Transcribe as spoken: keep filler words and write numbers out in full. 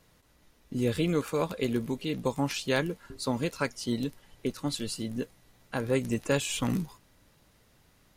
Les rhinophores et le bouquet branchial sont rétractiles et translucides, avec des taches sombres.